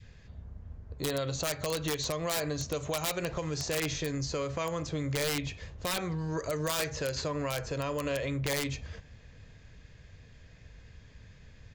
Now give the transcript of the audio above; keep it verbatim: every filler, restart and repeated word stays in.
you know, the psychology of songwriting and stuff. We're having a conversation, so if I want to engage, if I'm a writer, songwriter, and I want to engage